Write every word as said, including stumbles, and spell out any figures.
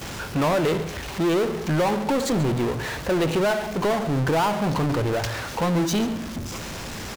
নহলে ये long question हो जिवो। त देखिबा को ग्राफ अंकन करबा कोन दिछि